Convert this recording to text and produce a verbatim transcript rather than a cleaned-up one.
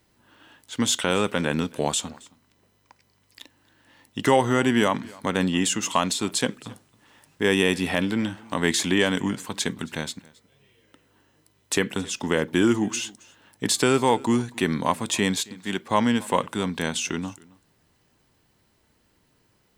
som er skrevet af blandt andet Brorson. I går hørte vi om, hvordan Jesus rensede templet ved at jage de handlende og vekselerende ud fra tempelpladsen. Templet skulle være et bedehus, et sted, hvor Gud gennem offertjenesten ville påminde folket om deres synder.